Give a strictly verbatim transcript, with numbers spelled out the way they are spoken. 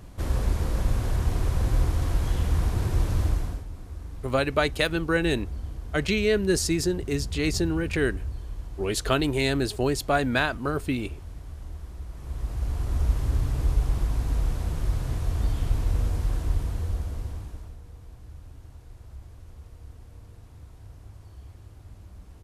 Provided by Kevin Brennan. Our G M this season is Jason Richard. Royce Cunningham is voiced by Matt Murphy.